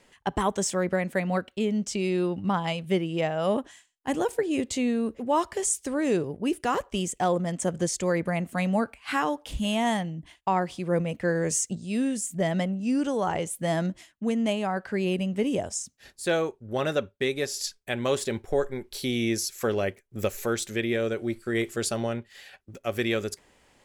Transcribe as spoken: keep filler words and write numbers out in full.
about the StoryBrand framework into my video, I'd love for you to walk us through. We've got these elements of the StoryBrand framework. How can our hero makers use them and utilize them when they are creating videos? So one of the biggest and most important keys for like the first video that we create for someone, a video that's